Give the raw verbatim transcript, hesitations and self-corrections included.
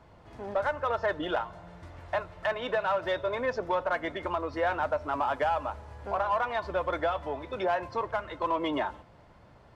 Hmm. Bahkan kalau saya bilang, N I dan Al Zaitun ini sebuah tragedi kemanusiaan atas nama agama. Orang-orang hmm. yang sudah bergabung itu dihancurkan ekonominya.